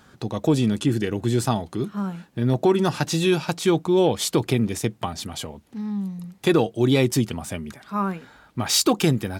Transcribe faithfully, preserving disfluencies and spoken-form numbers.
とか個人の寄付でろくじゅうさんおく、はい、で残りのはちじゅうはちおくを市と県で折半しましょう、うん、けど折り合いついてませんみたいな、はい、まあ、市と県ってな